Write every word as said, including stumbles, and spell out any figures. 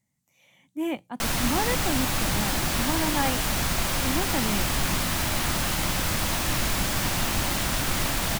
で、あと止まると言っても止まらない。もうなんかね